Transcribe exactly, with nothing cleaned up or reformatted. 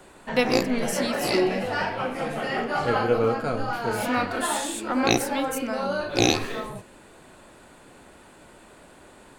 devět měsíců. Jak bude velká už? Snad už a moc víc, ne?